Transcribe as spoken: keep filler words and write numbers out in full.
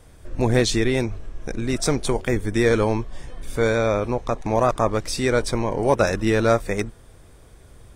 مهاجرين اللي تم التوقيف ديالهم في نقط مراقبة كثيرة، تم الوضع ديالها في عدة